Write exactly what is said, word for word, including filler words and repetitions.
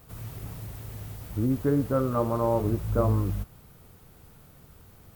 श्रीचैतन्यमनोभीष्टं